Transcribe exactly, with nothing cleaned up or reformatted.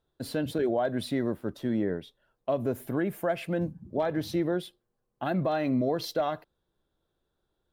essentially a wide receiver for two years. Of the three freshman wide receivers, I'm buying more stock